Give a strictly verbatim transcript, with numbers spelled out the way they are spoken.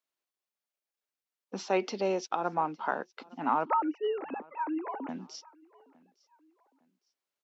The site today is Audubon Park and Audubon.